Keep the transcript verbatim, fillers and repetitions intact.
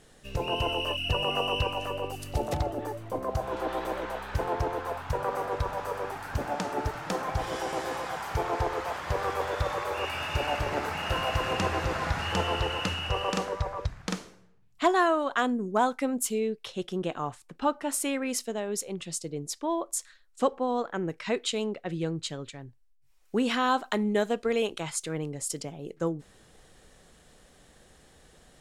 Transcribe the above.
Hello and welcome to Kicking It Off, the podcast series for those interested in sports, football and the coaching of young children. We have another brilliant guest joining us today, the